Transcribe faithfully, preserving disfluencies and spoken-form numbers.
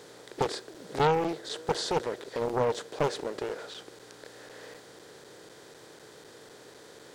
It's very specific in what its placement is.